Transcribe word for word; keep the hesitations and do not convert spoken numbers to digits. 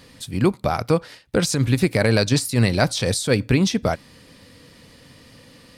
sviluppato per semplificare la gestione e l'accesso ai principali